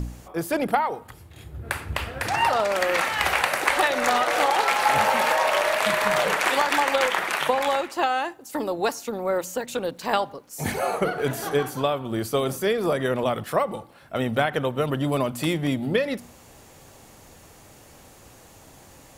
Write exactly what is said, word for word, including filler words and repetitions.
It's Sidney Powell. Hey, Marco. You like my little bolo tie? It's from the Western wear section at Talbot's. it's, it's lovely. So it seems like you're in a lot of trouble. I mean, back in November, you went on T V many times.